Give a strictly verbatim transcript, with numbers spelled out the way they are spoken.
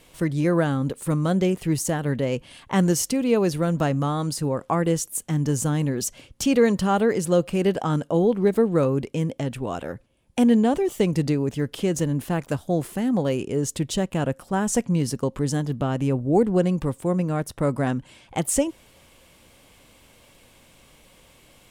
For year-round, from Monday through Saturday, and the studio is run by moms who are artists and designers. Teeter and Totter is located on Old River Road in Edgewater. And another thing to do with your kids, and in fact the whole family, is to check out a classic musical presented by the award-winning Performing Arts Program at Saint